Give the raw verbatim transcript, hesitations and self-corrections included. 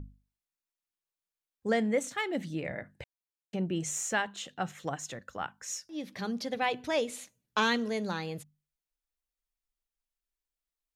Lynn, this time of year can be such a flusterclux. You've come to the right place. I'm Lynn Lyons.